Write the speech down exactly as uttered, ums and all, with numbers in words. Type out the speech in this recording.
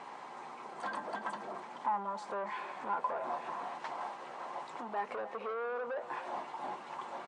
Almost there. Not quite. Back it up to here a little bit.